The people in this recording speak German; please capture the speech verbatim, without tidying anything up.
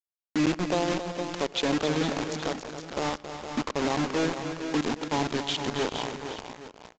Nebenbei war Chamberlain als Gastgeber in Colombo und in Palm Beach Studio auf.